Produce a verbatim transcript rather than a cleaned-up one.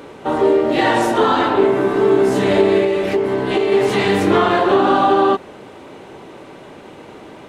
Yes, my music, it is my love.